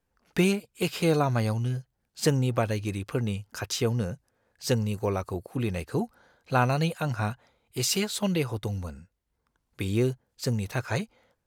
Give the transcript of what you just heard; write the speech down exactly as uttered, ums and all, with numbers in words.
बे एखे लामायावनो जोंनि बादायगिरिफोरनि खाथियावनो जोंनि गलाखौ खुलिनायखौ लानानै आंहा एसे सन्देह' दंमोन। बेयो जोंनि थाखाय